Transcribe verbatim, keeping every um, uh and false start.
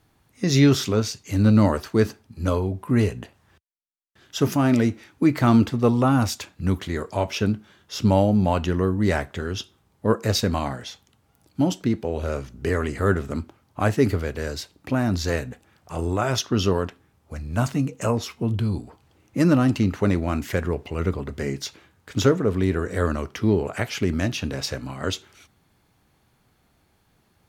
is useless in the north with no grid. So finally, we come to the last nuclear option, small modular reactors, or S M Rs. Most people have barely heard of them. I think of it as Plan Z, a last resort when nothing else will do. In the nineteen twenty-one federal political debates, Conservative leader Erin O'Toole actually mentioned S M Rs.